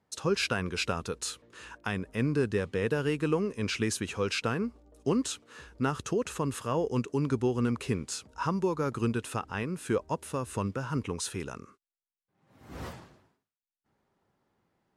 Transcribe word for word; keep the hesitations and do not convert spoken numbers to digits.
Holstein gestartet. Ein Ende der Bäderregelung in Schleswig-Holstein und nach Tod von Frau und ungeborenem Kind. Hamburger gründet Verein für Opfer von Behandlungsfehlern.